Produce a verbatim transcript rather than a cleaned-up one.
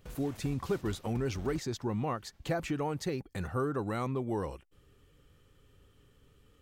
fourteen Clippers owners' racist remarks captured on tape and heard around the world.